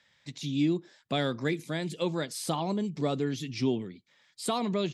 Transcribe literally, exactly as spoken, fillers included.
to you by our great friends over at Solomon Brothers Jewelry. Solomon Brothers